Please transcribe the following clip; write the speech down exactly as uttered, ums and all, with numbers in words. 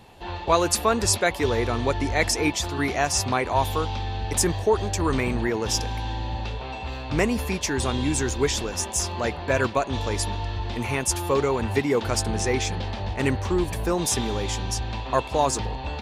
While it's fun to speculate on what the X H three S might offer, it's important to remain realistic. Many features on users' wish lists, like better button placement, enhanced photo and video customization, and improved film simulations, are plausible.